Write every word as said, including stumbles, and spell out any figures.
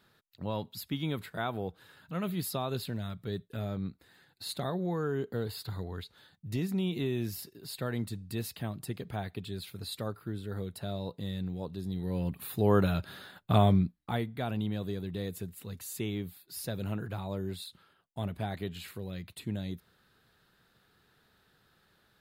Well, speaking of travel, I don't know if you saw this or not, but um, Star Wars or Star Wars, Disney is starting to discount ticket packages for the Star Cruiser Hotel in Walt Disney World, Florida. Um, I got an email the other day. It said it's like save seven hundred dollars on a package for like two nights.